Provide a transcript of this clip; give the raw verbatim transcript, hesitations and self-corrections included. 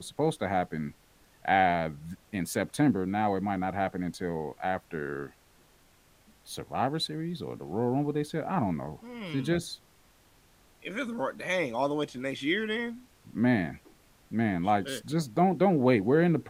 was supposed to happen uh, in September. Now it might not happen until after Survivor Series or the Royal Rumble. They said, I don't know. Hmm. It just if it's dang all the way to next year, then man, man, like Shit. just don't don't wait. We're in the